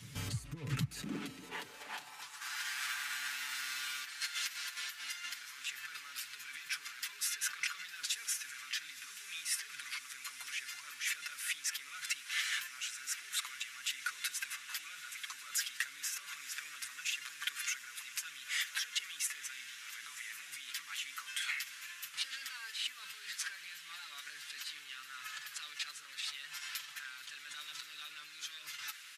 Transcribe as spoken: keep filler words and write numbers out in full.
Sport. Wojciech Bernard, dobry wieczór. Polscy skoczkowie narciarscy wywalczyli drugie miejsce w drużynowym konkursie Pucharu Świata w fińskim Lahti. Nasz zespół w składzie Maciej Kot, Stefan Hula, Dawid Kubacki, Kamil Stoch niespełna dwanaście punktów przegrał z Niemcami. Trzecie miejsce zajęli Norwegowie, mówi Maciej Kot. Myślę, że ta siła po igrzyskach nie zmalała, wręcz przeciwnie, ona cały czas rośnie. Ten medal na pewno dał nam dużo